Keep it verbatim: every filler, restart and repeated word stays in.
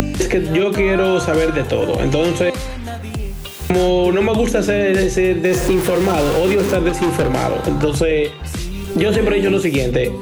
es que yo quiero saber de todo. Entonces, como no me gusta ser, ser desinformado, odio estar desinformado. Entonces, yo siempre he dicho lo siguiente: